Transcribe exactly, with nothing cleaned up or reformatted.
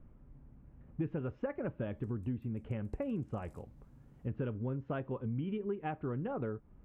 This has a second effect of reducing the campaign cycle. Instead of one cycle immediately after another,